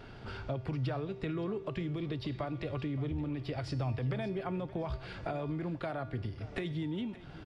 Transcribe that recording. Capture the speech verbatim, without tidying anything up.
pour jàll te loolu oto yu bëri da ciy paan te oto yu bëri mën na ci accidenté beneen bi am na ko wax mbirum car rapide yi tey jii nii